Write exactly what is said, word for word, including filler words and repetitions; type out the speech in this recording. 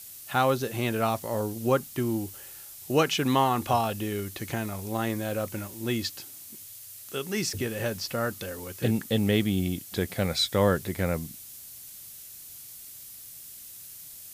How is it handed off, or what do, what should Ma and Pa do to kind of line that up and at least, at least get a head start there with it? And, and maybe to kind of start, to kind of